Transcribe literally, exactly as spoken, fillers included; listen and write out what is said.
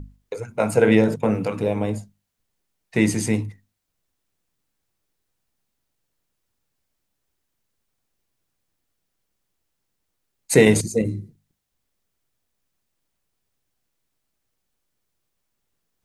Esas están servidas con tortilla de maíz. Sí, sí, sí. Sí, sí, sí.